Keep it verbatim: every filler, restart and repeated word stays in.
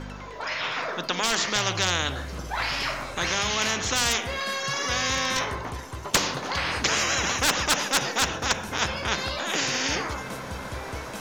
with the marshmallow gun. I got one in sight.